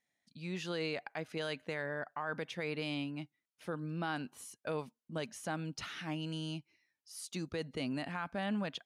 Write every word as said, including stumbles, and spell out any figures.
usually I feel like they're arbitrating for months of like some tiny stupid thing that happened, which